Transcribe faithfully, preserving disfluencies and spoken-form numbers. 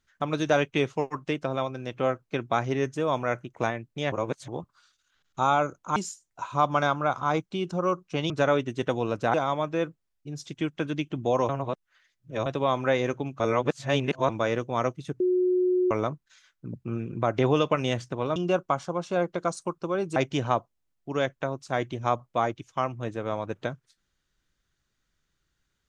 আমরা যদি আরেকটু এফোর্ট দিই তাহলে আমাদের নেটওয়ার্কের বাইরে যেও আমরা আর কি ক্লায়েন্ট নিয়ে যাবো। আর মানে আমরা আইটি ধরো ট্রেনিং যারা ওই যেটা বললাম যে আমাদের ইনস্টিটিউটটা যদি একটু বড় হয় হয়তো আমরা এরকম বা এরকম আরো কিছু করলাম বা ডেভেলপার নিয়ে আসতে পারলাম। ইন্ডিয়ার পাশাপাশি আরেকটা কাজ করতে পারি যে আইটি হাব, পুরো একটা হচ্ছে আইটি হাব বা আইটি ফার্ম হয়ে যাবে আমাদেরটা।